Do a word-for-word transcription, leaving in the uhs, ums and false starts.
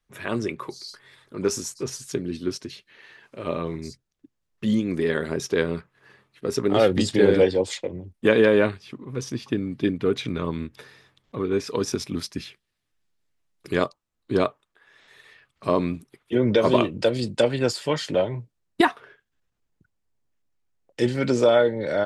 Fernsehen gucken. Und das ist, das ist ziemlich lustig. Ähm, Being There heißt der. Ich weiß aber Ah, nicht, wie müssen wir mir der. gleich aufschreiben. Ja, ja, ja. Ich weiß nicht den, den deutschen Namen. Aber der ist äußerst lustig. Ja, ja. Ähm, Jürgen, darf ich, aber darf ich, darf ich das vorschlagen? ja, Ich würde sagen,